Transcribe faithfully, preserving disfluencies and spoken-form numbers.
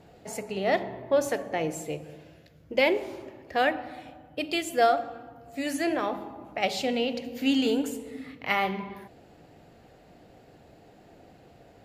ऐसे क्लियर हो सकता है इससे। Then third, it is the fusion of passionate feelings and